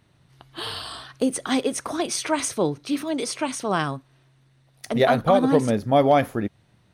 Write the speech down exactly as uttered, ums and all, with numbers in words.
It's I, it's quite stressful. Do you find it stressful, Al? And, yeah, and part and of the problem I... is my wife really